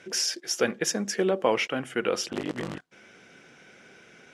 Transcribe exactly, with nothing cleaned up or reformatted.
Sex ist ein essenzieller Baustein für das Leben.